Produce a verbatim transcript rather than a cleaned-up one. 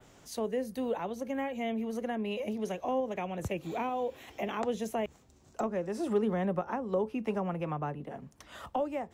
So this dude, I was looking at him, he was looking at me, and he was like, oh, like, I want to take you out. And I was just like, okay, this is really random, but I low-key think I want to get my body done. Oh, yeah.